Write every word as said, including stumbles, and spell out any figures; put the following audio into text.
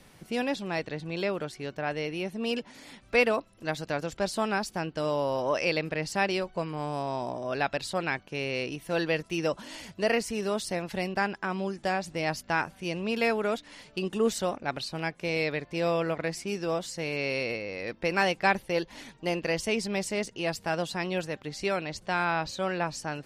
una de tres mil euros y otra de diez mil, pero las otras dos personas, tanto el empresario como la persona que hizo el vertido de residuos, se enfrentan a multas de hasta cien mil euros. Incluso la persona que vertió los residuos, eh, pena de cárcel de entre seis meses y hasta dos años de prisión. Estas son las sanciones